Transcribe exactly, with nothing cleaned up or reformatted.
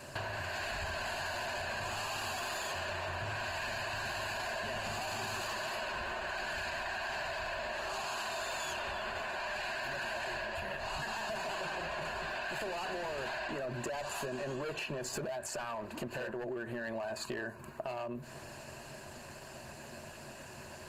There's a lot more, you know, depth and, and richness to that sound compared to what we were hearing last year. Um,